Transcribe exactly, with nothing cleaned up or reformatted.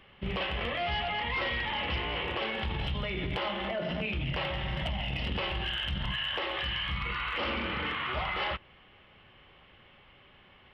Ladies of S E X.